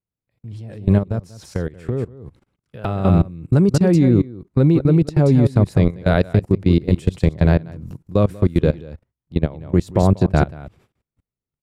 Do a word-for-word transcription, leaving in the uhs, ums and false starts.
Yeah, you know, that's, that's very true. true. Um, um, let me let tell me you, you, let me let, let me tell, tell you something, something that I think, I think would be interesting, interesting and I'd love for you to, you know, respond to that.